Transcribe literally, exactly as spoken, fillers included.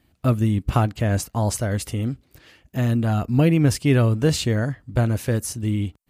of the podcast All-Stars team. And uh, Mighty Mosquito this year benefits the